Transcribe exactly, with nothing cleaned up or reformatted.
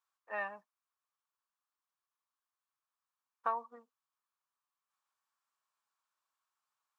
É. Talvez.